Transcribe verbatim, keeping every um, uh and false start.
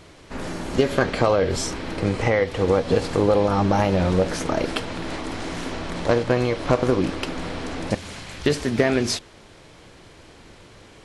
different colors compared to what just a little albino looks like. That has been your Pup of the Week. Just to demonstrate